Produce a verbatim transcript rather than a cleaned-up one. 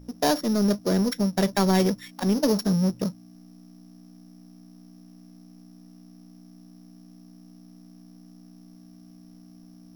en donde podemos montar caballo. A mí me gustan mucho.